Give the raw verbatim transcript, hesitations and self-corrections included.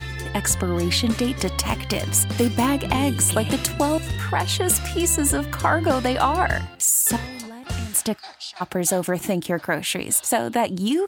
Expiration date detectives. They bag eggs like the twelve precious pieces of cargo they are. So let Instacart shoppers overthink your groceries so that you